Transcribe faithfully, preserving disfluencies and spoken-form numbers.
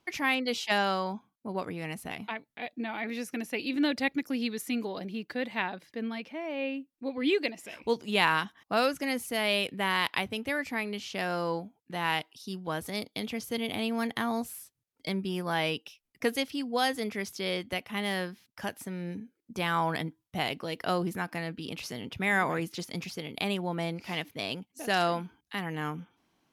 We're trying to show. Well, what were you going to say? I, I, no, I was just going to say, even though technically he was single and he could have been like, hey, what were you going to say? Well, yeah. Well, I was going to say that I think they were trying to show that he wasn't interested in anyone else and be like, because if he was interested, that kind of cuts him down and peg like, oh, he's not going to be interested in Tamara or he's just interested in any woman kind of thing. That's so true. I don't know.